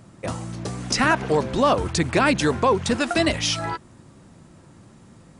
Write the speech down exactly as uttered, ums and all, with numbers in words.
Tap or blow to guide your boat to the finish.